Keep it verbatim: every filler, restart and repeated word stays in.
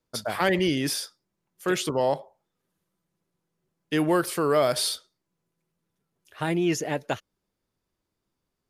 high knees. First of all, it worked for us. High knees at the